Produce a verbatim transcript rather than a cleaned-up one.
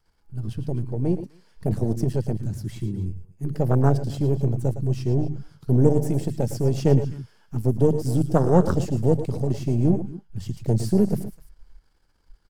לרשות המקומית, כי אנחנו רוצים שאתם תעשו שינוי. אין כוונה שתשאירו את המצב כמו שהוא, אנחנו לא רוצים שתעשו איזשהם עבודות זוטרות חשובות ככל שיהיו, ושתיכנסו לתפקיד.